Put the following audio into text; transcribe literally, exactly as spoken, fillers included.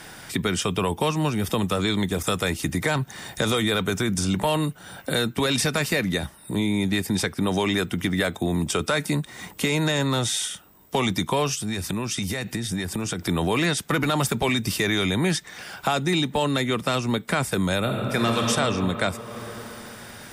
Περισσότερο ο κόσμος, γι' αυτό μεταδίδουμε και αυτά τα ηχητικά. Εδώ ο Γεραπετρίτης λοιπόν ε, του έλυσε τα χέρια η διεθνής ακτινοβολία του Κυριάκου Μητσοτάκη και είναι ένας πολιτικός, διεθνούς ηγέτης, διεθνούς ακτινοβολίας. Πρέπει να είμαστε πολύ τυχεροί όλοι εμείς. Αντί λοιπόν να γιορτάζουμε κάθε μέρα και να δοξάζουμε κάθε.